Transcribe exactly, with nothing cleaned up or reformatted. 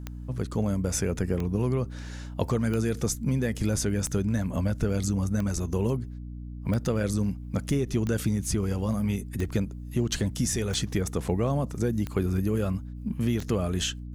vagy komolyan beszéltek erről a dologról, akkor meg azért azt mindenki leszögezte, hogy nem, a metaverzum az nem ez a dolog. A metaverzumnak két jó definíciója van, ami egyébként jócskán kiszélesíti ezt a fogalmat. Az egyik, hogy az egy olyan virtuális